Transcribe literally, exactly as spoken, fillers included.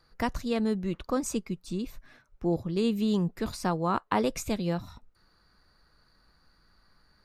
Quatrième but consécutif pour Layvin Kursawa à l'extérieur.